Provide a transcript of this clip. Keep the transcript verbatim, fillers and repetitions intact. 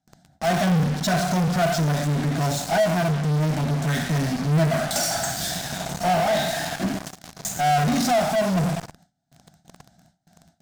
I can just congratulate you because I haven't been able to break them never. Alright. Uh, these are from